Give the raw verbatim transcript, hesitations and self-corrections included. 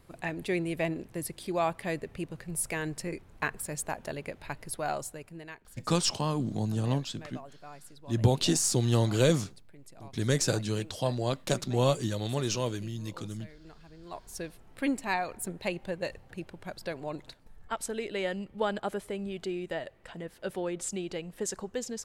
Um, during the event, there's a Q R code that people can scan to access that delegate pack as well, so they can then access. Écosse, je crois, ou en Irlande, je sais plus. Les banquiers se sont mis en grève. Donc les mecs, ça a duré trois mois, quatre mois, et il y a un moment, les gens avaient mis une économie. Lots of printouts and paper that people perhaps don't want. Absolutely, and one other thing you do that kind of avoids needing physical business